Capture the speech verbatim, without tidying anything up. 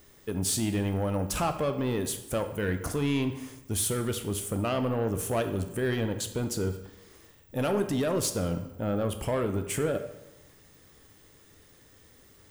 Didn't seat anyone on top of me. It felt very clean. The service was phenomenal. The flight was very inexpensive. And I went to Yellowstone. Uh, that was part of the trip.